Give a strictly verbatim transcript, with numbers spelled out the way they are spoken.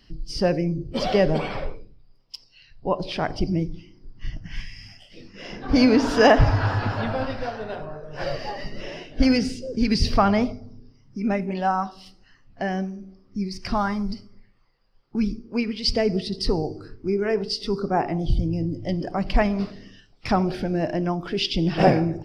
serving together. What attracted me? He was. Uh, he was. He was funny. He made me laugh. Um, he was kind. We we were just able to talk. We were able to talk about anything. And, and I came come from a, a non-Christian home,